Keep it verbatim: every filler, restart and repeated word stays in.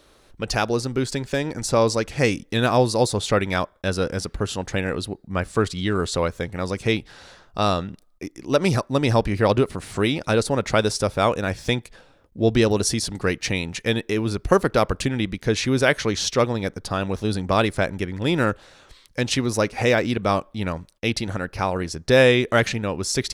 metabolism boosting thing. And so I was like, hey, and I was also starting out as a, as a personal trainer. It was my first year or so, I think. And I was like, hey, um, let me, let me help you here. I'll do it for free. I just want to try this stuff out. And I think we'll be able to see some great change. And it was a perfect opportunity because she was actually struggling at the time with losing body fat and getting leaner. And she was like, hey, I eat about, you know, eighteen hundred calories a day, or actually, no, it was sixteen